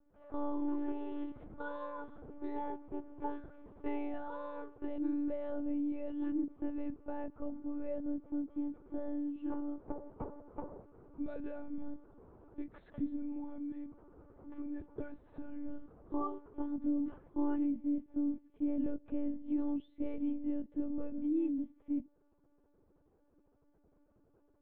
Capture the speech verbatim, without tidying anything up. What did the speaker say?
Always love that they are the merveilleux, je ne savais pas qu'on pouvait ressentir ça un jour. Madame, excusez-moi, mais vous n'êtes pas seule. Oh, pardon, oh, les essentielles occasions chez les automobiles, c'est